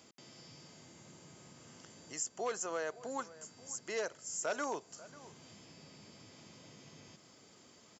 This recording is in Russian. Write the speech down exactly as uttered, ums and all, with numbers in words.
используя пульт сбер салют